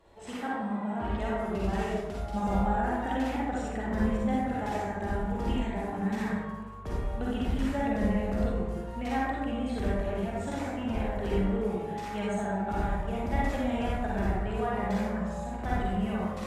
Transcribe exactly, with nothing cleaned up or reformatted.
Sikap Mama Farah jauh lebih baik. Mama Farah terlihat bersikap manis dan berkata-kata lembut di hadapan anak. Begitu juga dengan Nenek Ratu. Nenek Ratu kini sudah terlihat seperti Nenek Ratu yang dulu, yang sangat perhatian dan penyayang terhadap Dewa dan Mas serta Junior.